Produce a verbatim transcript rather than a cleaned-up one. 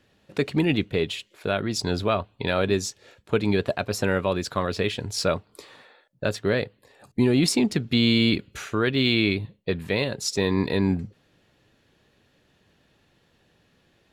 the community page for that reason as well. You know, it is putting you at the epicenter of all these conversations. So that's great. You know, you seem to be pretty advanced in, in